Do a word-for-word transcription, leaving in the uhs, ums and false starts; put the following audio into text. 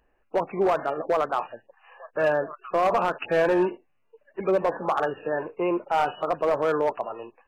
وقت جواد ولا دافع صوابها كانوا إن بدنا بس معلشان إن أشتغل بدنا هو الواقع منين